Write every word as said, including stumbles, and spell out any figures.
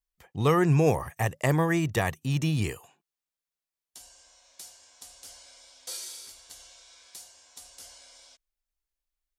Learn more at emory dot e d u.